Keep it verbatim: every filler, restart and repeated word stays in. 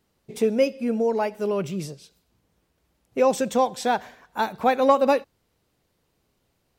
to make you more like the Lord Jesus. He also talks uh, uh, quite a lot about